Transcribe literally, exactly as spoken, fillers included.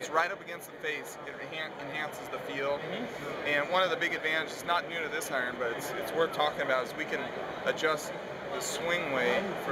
Right up against the face, it enhances the feel. Mm-hmm. And one of the big advantages, it's not new to this iron, but it's, it's worth talking about, is we can adjust the swing weight for